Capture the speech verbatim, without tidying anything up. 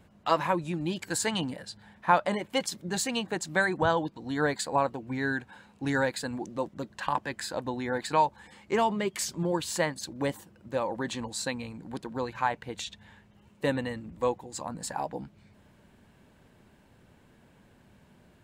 of how unique the singing is. How and it fits, the singing fits very well with the lyrics, a lot of the weird lyrics and the, the topics of the lyrics. It all, it all makes more sense with the original singing, with the really high-pitched feminine vocals on this album.